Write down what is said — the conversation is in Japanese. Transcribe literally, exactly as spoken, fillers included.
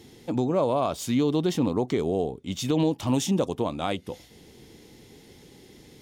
僕らは水曜どうでしょうのロケを一度も楽しんだことはないと。